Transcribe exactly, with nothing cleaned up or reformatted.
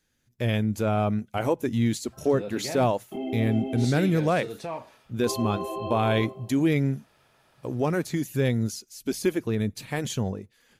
And um, I hope that you support yourself and, and the men in your life this month by doing one or two things specifically and intentionally